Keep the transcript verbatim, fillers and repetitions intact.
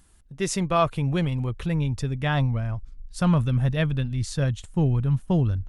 The disembarking women were clinging to the gangrail. Some of them had evidently surged forward and fallen.